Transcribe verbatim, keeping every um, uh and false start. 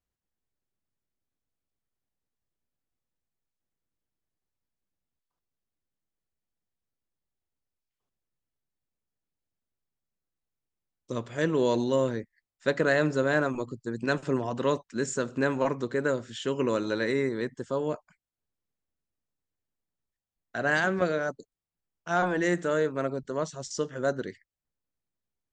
طب حلو والله. فاكر ايام زمان لما كنت بتنام في المحاضرات؟ لسه بتنام برضو كده في الشغل ولا لا ايه؟ بقيت تفوق؟ انا يا عم اعمل ايه؟ طيب انا كنت بصحى الصبح بدري.